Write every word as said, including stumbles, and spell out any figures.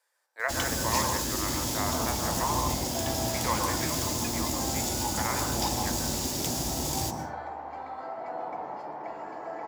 Grazie alle parole del giornalista Sandra Paolini, vi do il benvenuto sul mio undicesimo canale podcast.